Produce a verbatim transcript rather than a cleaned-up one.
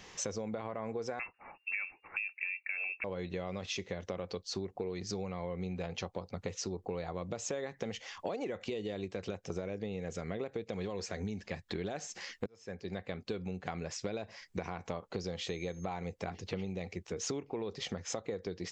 szezonbeharangozás. Tavaly ugye a nagy sikert aratott szurkolói zóna, ahol minden csapatnak egy szurkolójával beszélgettem, és annyira kiegyenlített lett az eredmény, én ezen meglepődtem, hogy valószínűleg mindkettő lesz. Ez azt jelenti, hogy nekem több munkám lesz vele, de hát a közönségért bármit, tehát hogyha mindenkit, szurkolót is, meg szakértőt is